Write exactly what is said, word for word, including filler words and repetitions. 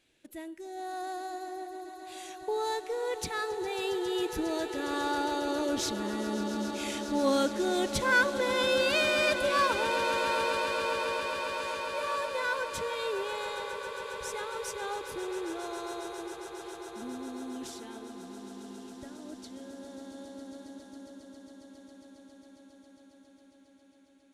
赞歌，我歌唱每一座高山，我歌唱每一条袅袅炊烟，小小村落，路上一道辙。